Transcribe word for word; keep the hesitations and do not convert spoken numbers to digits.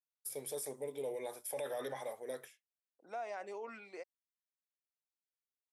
بس المسلسل برضو لو اللي هتتفرج عليه ما احرقهولكش. لا يعني قول